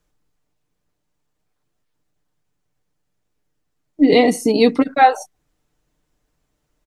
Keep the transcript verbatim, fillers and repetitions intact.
É assim, eu por acaso.